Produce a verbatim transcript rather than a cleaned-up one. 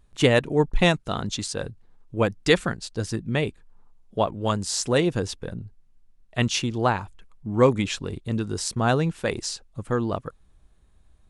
Jed or Panthon, she said. What difference does it make what one's slave has been? And she laughed roguishly into the smiling face of her lover.